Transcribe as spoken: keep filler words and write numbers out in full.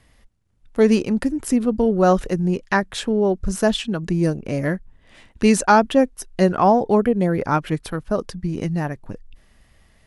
For the inconceivable wealth in the actual possession of the young heir, these objects and all ordinary objects were felt to be inadequate.